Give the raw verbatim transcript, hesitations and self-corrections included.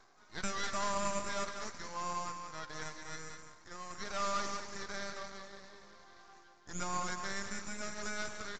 ഇടവിടാതെ അർപ്പിക്കുവാൻ അടിയങ്ങൾ യോഗ്യരായി തീരണമേ. ഇല്ലായ്മയിൽ നിന്ന് ഞങ്ങളെ